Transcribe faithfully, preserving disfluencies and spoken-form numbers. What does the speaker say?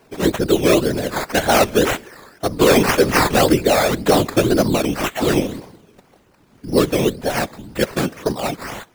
into the wilderness to have this abrasive, smelly guy dunk them in a muddy stream. Were they that different from us?